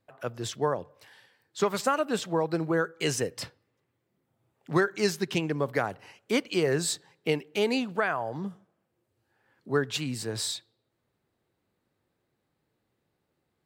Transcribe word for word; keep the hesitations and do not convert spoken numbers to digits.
of this world. So if it's not of this world, then where is it? Where is the kingdom of God? It is in any realm where Jesus